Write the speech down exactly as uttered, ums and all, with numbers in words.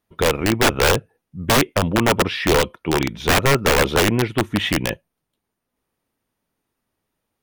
que arriba de ve amb una versió actualitzada de les eines d'oficina.